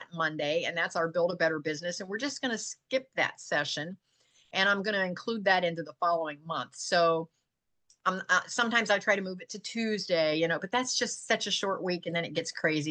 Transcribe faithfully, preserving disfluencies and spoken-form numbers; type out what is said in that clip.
Monday, and that's our Build a Better Business. And we're just going to skip that session, and I'm going to include that into the following month. So um, uh, sometimes I try to move it to Tuesday, you know, but that's just such a short week, and then it gets crazy.